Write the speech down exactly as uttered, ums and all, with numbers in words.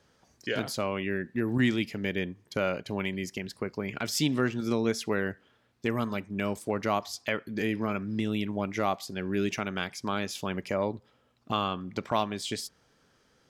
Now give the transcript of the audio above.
Yeah. And so you're you're really committed to, to winning these games quickly. I've seen versions of the list where they run like no four drops. They run a million one drops, and they're really trying to maximize Flame of Keld. Um, the problem is just